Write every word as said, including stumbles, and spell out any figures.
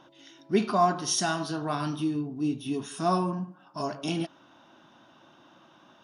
Record the sounds around you with your phone or any